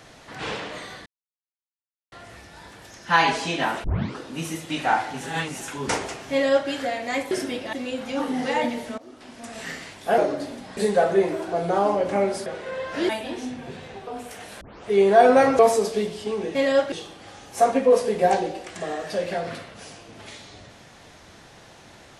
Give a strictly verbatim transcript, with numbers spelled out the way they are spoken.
Hi, Sheena. This is Peter. He's in his school. Hello, Peter. Nice to speak to meet you. Where are you from? I'm in Dublin, but now my parents are in Ireland. Also speak English. Hello. Some people speak Gaelic, but I can't.